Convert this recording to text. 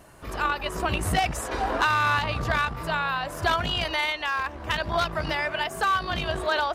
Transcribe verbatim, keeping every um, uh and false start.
August twenty-sixth, uh, he dropped uh, Stoney and then uh, kind of blew up from there, but I saw him when he was little.